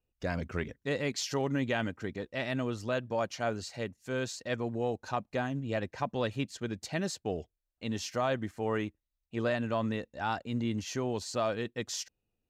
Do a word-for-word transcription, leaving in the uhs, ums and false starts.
game of cricket. Extraordinary game of cricket. And it was led by Travis Head, first ever World Cup game. He had a couple of hits with a tennis ball in Australia before he, he landed on the uh, Indian shores. So it, extraordinary